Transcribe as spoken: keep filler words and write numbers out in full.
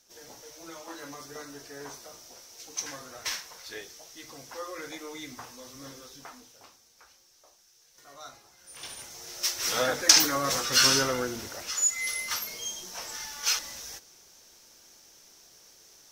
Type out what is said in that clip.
en una olla más grande que esta, mucho más grande. Sí. Y con fuego le digo I M A, más o menos así como está. La barra. Ah. Yo tengo una barra, pero ya la voy a indicar.